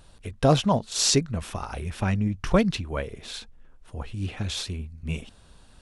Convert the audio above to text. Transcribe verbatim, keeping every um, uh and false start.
It does not signify if I knew twenty ways, for he has seen me.